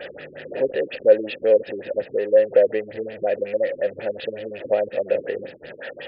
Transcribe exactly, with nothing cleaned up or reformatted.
Footage values versus as they learn, grabbing James by the neck and punching him twice on the face.